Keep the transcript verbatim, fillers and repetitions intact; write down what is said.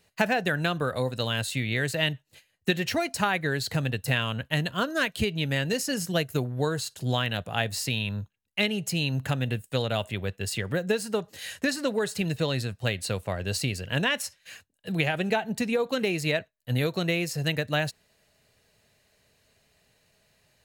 have had their number over the last few years. And the Detroit Tigers come into town, and I'm not kidding you, man. This is like the worst lineup I've seen any team come into Philadelphia with this year. This is the this is the worst team the Phillies have played so far this season. And that's, we haven't gotten to the Oakland A's yet. And the Oakland A's, I think at last